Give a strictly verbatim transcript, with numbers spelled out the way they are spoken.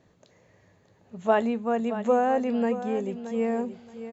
вали вали валим на гелике